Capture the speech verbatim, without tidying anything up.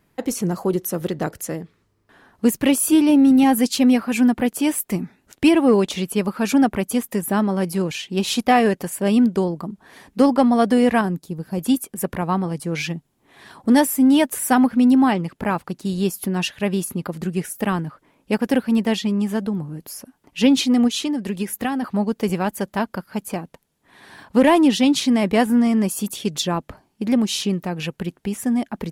Записи находятся в редакции. Вы спросили меня, зачем я хожу на протесты? В первую очередь я выхожу на протесты за молодежь. Я считаю это своим долгом. Долгом молодой иранки — выходить за права молодежи. У нас нет самых минимальных прав, какие есть у наших ровесников в других странах, и о которых они даже не задумываются. Женщины и мужчины в других странах могут одеваться так, как хотят. В Иране женщины обязаны носить хиджаб, и для мужчин также предписаны определенные